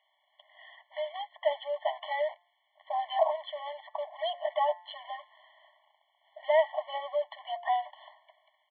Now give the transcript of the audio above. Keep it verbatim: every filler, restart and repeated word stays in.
Busy schedules and care for their own children could make adult children less available to their parents.